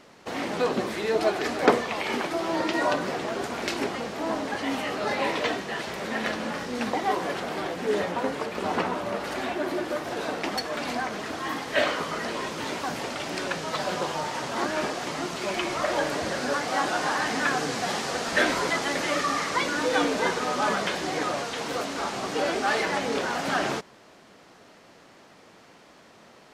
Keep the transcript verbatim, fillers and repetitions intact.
ビデオ撮影したい。